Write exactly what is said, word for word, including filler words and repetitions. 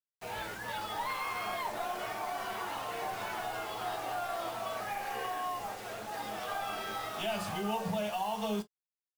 Yes, we will play all those